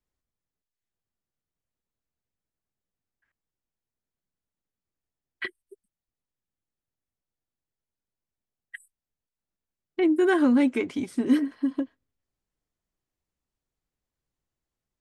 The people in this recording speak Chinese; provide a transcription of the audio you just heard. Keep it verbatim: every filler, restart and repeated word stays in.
哎，你真的很会给提示。